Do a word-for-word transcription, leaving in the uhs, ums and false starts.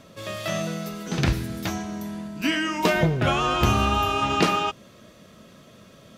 You were gone.